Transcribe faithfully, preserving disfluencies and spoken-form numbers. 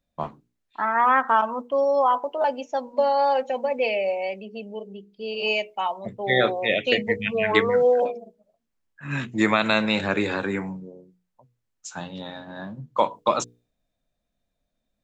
Oh, Ah, kamu tuh, aku tuh lagi sebel. Coba deh dihibur dikit. Kamu tuh oke, oke, oke. sibuk Gimana, mulu. gimana? Gimana nih hari-harimu, sayang? Kok, kok